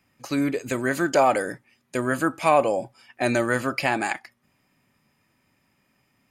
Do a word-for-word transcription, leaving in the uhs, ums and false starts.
include the River Dodder, the River Poddle and the River Camac.